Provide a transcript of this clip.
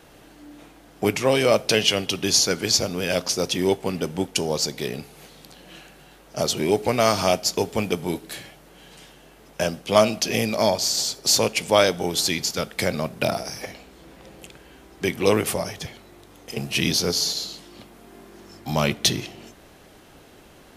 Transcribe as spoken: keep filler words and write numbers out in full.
We draw your attention to this service and we ask that you open the book to us again. As we open our hearts, open the book and plant in us such viable seeds that cannot die. Be glorified in Jesus' mighty